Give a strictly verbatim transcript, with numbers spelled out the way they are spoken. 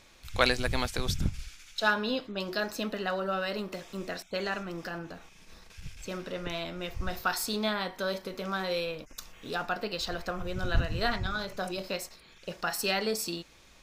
¿Cuál es la que más te gusta? Yo a mí me encanta, siempre la vuelvo a ver, Inter Interstellar me encanta. Siempre me, me, me fascina todo este tema de... Y aparte que ya lo estamos viendo en la realidad, ¿no? De estos viajes espaciales y